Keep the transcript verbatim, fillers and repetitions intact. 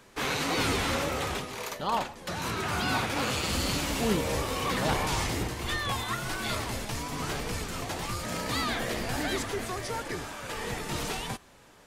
No. Uy. He just keeps on trucking.